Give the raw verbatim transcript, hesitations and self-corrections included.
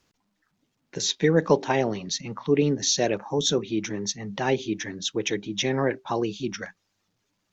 The spherical tilings, including the set of hosohedrons and dihedrons which are degenerate polyhedra.